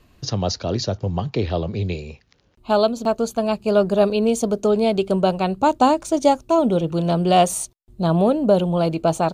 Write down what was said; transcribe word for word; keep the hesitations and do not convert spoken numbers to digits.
sama sekali saat memakai helm ini. Helm satu koma lima kilogram ini sebetulnya dikembangkan Patak sejak tahun dua ribu enam belas, namun baru mulai dipasarkan